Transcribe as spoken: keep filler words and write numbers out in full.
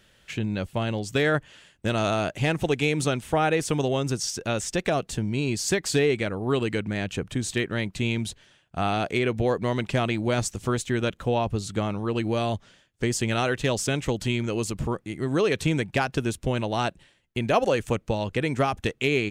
finals there. Then a handful of games on Friday. Some of the ones that uh, stick out to me. six A got a really good matchup. Two state-ranked teams. Uh, Ada Borup, Norman County West. The first year that co-op has gone really well, facing an Otter Tail Central team that was a really a team that got to this point a lot in double A football, getting dropped to A.